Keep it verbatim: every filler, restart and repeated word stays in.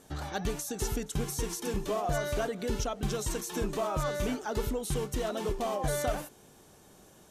I dig six feet with sixteen bars. Got again trapping just sixteen bars. Me, I go flow so tight, I go power.